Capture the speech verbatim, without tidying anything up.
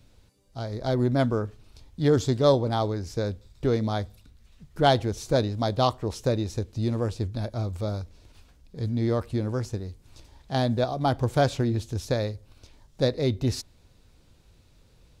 I, I remember years ago when I was uh, doing my graduate studies, my doctoral studies at the University of, of uh, in New York University. And uh, my professor used to say that a dis